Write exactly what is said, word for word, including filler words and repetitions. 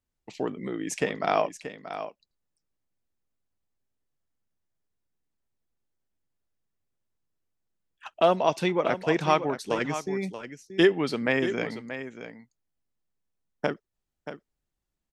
before the movies came out. Came out. Um, I'll tell you what. Um, I played Hogwarts, what, I played Legacy. Hogwarts Legacy. It was amazing. It was amazing. Have, have,